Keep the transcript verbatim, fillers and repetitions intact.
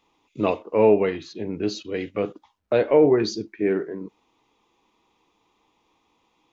Not always in this way, but I always appear in